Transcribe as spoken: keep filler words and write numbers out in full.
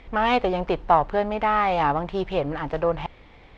ไม่แต่ยังติดต่อเพื่อนไม่ได้อ่ะบางทีเพจมันอาจจะโดนแฮก